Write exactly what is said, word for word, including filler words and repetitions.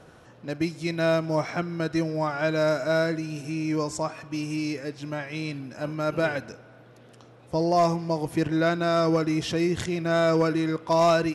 نبينا محمد وعلى آله وصحبه أجمعين. أما بعد، فاللهم اغفر لنا ولشيخنا وللقارئ